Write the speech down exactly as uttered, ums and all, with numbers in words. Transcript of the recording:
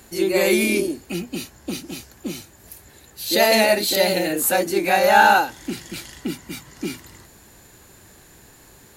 गई शहर शहर सज गया।